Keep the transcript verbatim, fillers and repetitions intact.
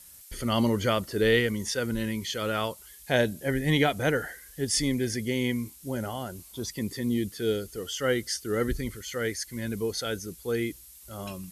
Phenomenal job today. I mean, seven innings, shutout, had everything. He got better. It seemed as the game went on, just continued to throw strikes, threw everything for strikes, commanded both sides of the plate. Um,